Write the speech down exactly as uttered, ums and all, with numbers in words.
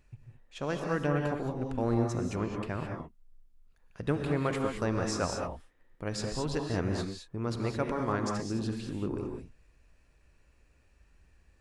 Shall I throw down a couple of Napoleons on joint account? I don't care much for play myself, but I suppose at M's we must make up our minds to lose a few louis.